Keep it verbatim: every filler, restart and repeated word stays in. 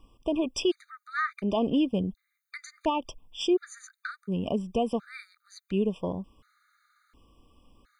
then her teeth were black and uneven, and in fact she was as ugly as Desiree was beautiful.